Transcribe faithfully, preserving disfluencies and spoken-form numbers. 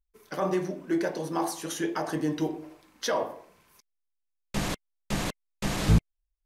Rendez-vous le quatorze mars. Sur ce, à très bientôt. Ciao.